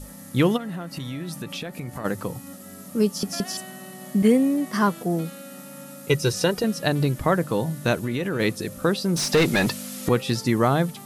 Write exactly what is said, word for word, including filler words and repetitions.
You'll learn how to use the checking particle, which is 는다고. It's a sentence-ending particle that reiterates a person's statement which is derived